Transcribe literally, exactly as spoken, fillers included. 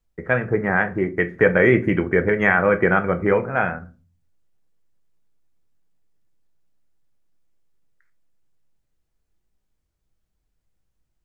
Cái các định thuê nhà ấy, thì cái tiền đấy thì chỉ đủ tiền thuê nhà thôi, tiền ăn còn thiếu nữa là.